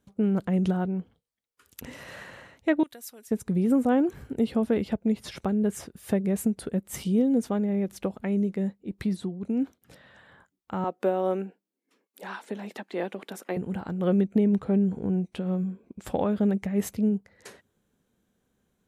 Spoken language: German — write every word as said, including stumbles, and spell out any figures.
einladen. Ja gut, das soll es jetzt gewesen sein. Ich hoffe, ich habe nichts Spannendes vergessen zu erzählen. Es waren ja jetzt doch einige Episoden. Aber ja, vielleicht habt ihr ja doch das ein oder andere mitnehmen können und ähm, vor euren geistigen